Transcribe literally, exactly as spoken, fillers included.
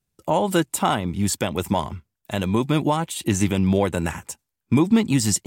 all the time you spent with Mom. And a Movement watch is even more than that. Movement uses